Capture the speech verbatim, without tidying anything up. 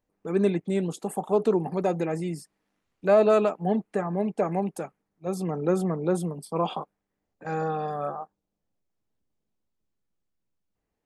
ما بين الاثنين، مصطفى خاطر ومحمود عبد العزيز. لا لا لا، ممتع ممتع ممتع. لازما لازما لازما صراحه. آه